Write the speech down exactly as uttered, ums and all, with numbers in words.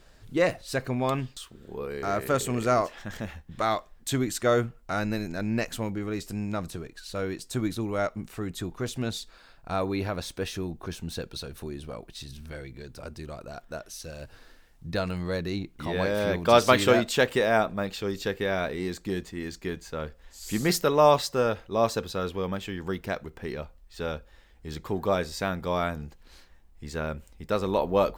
Yeah, second one. Sweet. Uh, first one was out about two weeks ago, and then the next one will be released in another two weeks. So it's two weeks all the way out through till Christmas. Uh, we have a special Christmas episode for you as well, which is very good. I do like that. That's uh, done and ready. Can't yeah, wait for you all guys, to make see sure that. you check it out. Make sure you check it out. He is good. He is good. So if you missed the last uh, last episode as well, make sure you recap with Peter. He's a he's a cool guy. He's a sound guy, and he's um, he does a lot of work